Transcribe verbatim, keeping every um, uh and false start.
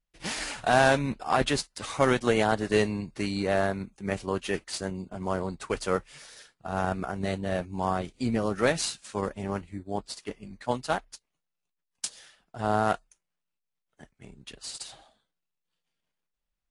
Um, I just hurriedly added in the, um, the Metalogics and, and my own Twitter, um, and then uh, my email address for anyone who wants to get in contact. Uh, let me just